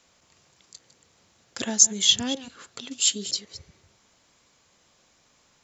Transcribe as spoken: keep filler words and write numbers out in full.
красный шарик включить